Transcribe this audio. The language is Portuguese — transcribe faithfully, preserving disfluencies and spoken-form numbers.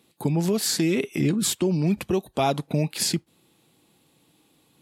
como você, eu estou muito preocupado com o que se